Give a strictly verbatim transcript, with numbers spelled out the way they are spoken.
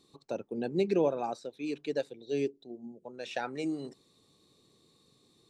أكتر، كنا بنجري ورا العصافير كده في الغيط وما كناش عاملين